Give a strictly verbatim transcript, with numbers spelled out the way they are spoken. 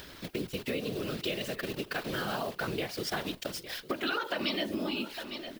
al principio y ninguno quiere sacrificar nada o cambiar sus hábitos, porque luego también es muy, también es